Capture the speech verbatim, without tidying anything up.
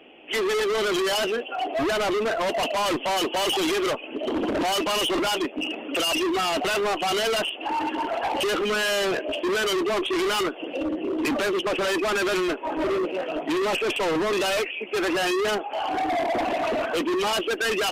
Ήθελε λίγο να βιάζει για να δούμε. Όπα, φάουλ, φάουλ, φάουλ στο κέντρο. Φάουλ πάνω στο κάτι. Τραβήμα, τράβημα φανέλας. Και έχουμε στημένο λοιπόν, ξεκινάμε. Οι παίκτες Πασαραϊκού ανεβαίνουν. Είμαστε στο ογδόντα έξι και δεκαεννιά. Ετοιμάζεται για